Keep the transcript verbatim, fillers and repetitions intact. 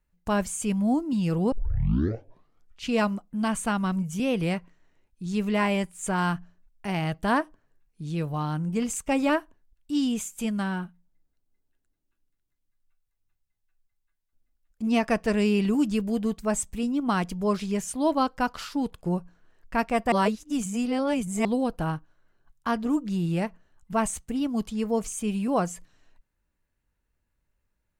по всему миру, чем на самом деле является эта евангельская истина. Некоторые люди будут воспринимать Божье Слово как шутку, как это зелелое золото, а другие воспримут его всерьез